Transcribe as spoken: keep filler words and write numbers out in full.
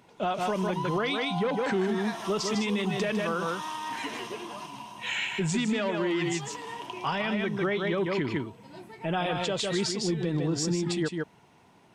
uh, from, from the, the great, great Yoku, Yoku listening in Denver. His email reads, I am the great Yoku, and I have just recently been listening to your